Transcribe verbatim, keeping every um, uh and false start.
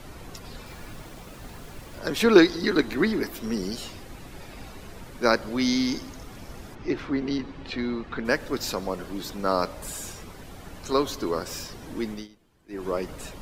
I'm sure you'll agree with me that we, if we need to connect with someone who's not close to us, we need the right